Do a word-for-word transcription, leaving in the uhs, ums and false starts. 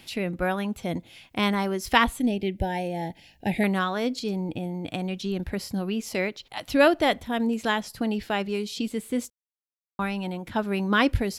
manufacturer in Burlington, and I was fascinated by uh, her knowledge in, in energy and personal research. Throughout that time, these last twenty-five years, she's assisted and uncovering my personal